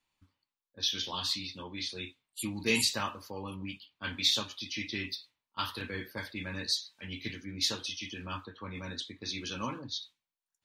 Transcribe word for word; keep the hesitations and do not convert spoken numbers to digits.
this was last season obviously, he will then start the following week and be substituted after about fifty minutes, and you could have really substituted him after twenty minutes because he was anonymous.